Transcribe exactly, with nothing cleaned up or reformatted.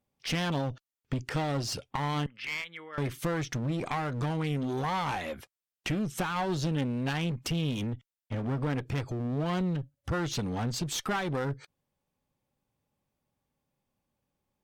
channel, because on January first, we are going live, two thousand nineteen, and we're going to pick one person, one subscriber,